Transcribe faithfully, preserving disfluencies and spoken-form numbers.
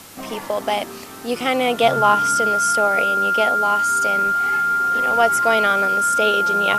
people, but you kind of get lost in the story and you get lost in, you know, what's going on on the stage, and you have